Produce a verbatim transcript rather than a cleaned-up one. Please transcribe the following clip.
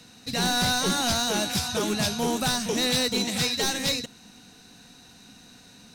مولى الموحدين حيدر حيدر